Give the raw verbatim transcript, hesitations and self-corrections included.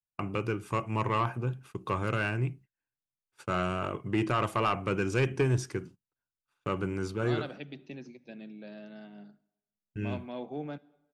ألعب بدل ف- مرة واحدة في القاهرة يعني. فبقيت أعرف ألعب بدل زي التنس كده. فبالنسبة اه انا لي. بحب التنس جدا. ال- انا مو- مم. موهوما